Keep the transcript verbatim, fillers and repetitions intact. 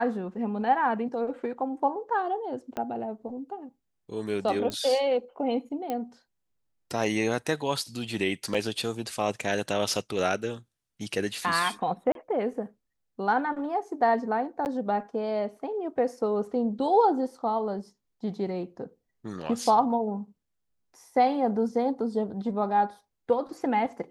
estágio remunerado, então eu fui como voluntária mesmo, trabalhava voluntária, Oh, meu só para Deus. ter conhecimento. Tá aí, eu até gosto do direito, mas eu tinha ouvido falar que a área tava saturada e que era Ah, difícil. com certeza. Lá na minha cidade, lá em Itajubá, que é cem mil pessoas, tem duas escolas de direito que Nossa. formam cem a duzentos de- advogados todo semestre.